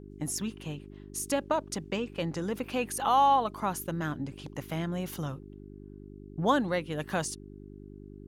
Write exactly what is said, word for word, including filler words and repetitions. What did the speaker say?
and Sweet Cake step up to bake and deliver cakes all across the mountain to keep the family afloat. One regular customer